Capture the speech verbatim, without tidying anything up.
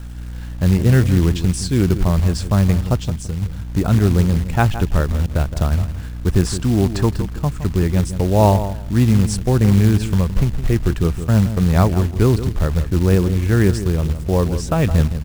and the interview which ensued upon his finding Hutchinson, the underling in the cash department at that time, with his stool tilted comfortably against the wall, reading the sporting news from a pink paper to a friend from the outward bills department who lay luxuriously on the floor beside him,